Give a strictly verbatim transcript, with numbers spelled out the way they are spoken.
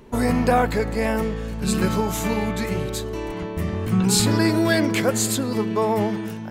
In dark again, there's little food to eat. The chilling wind cuts to the bone.